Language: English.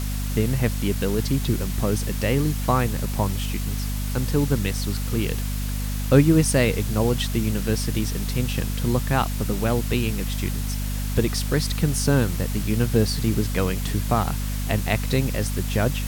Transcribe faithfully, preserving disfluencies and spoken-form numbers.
then have the ability to impose a daily fine upon students until the mess was cleared. O U S A acknowledged the university's intention to look out for the well-being of students, but expressed concern that the university was going too far and acting as the judge